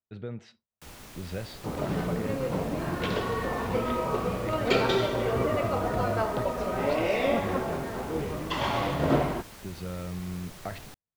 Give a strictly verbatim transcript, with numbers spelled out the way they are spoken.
Dus bent zes tot acht pakken. Dus um, acht